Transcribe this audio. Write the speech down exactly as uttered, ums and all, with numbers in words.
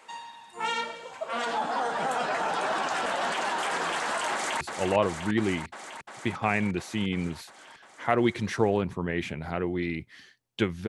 A lot of really behind the scenes, how do we control information? How do we develop